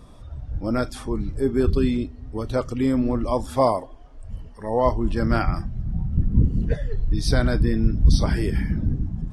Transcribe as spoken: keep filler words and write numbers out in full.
ونتف الإبط وتقليم الأظفار، رواه الجماعة بسند صحيح.